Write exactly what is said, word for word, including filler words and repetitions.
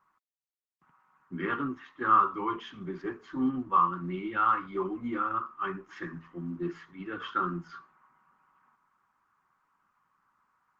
Während der deutschen Besetzung war Nea Ionia ein Zentrum des Widerstands.